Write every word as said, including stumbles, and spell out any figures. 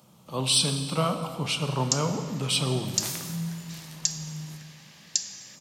El centrà José Romeu de Sahagún.